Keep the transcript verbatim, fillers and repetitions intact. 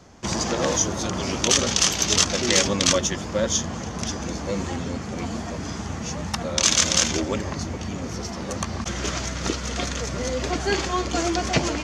Всі сказали, що це дуже добре, таке вони бачать вперше, чи президент приїхав, щоб говорити спокійно за столом.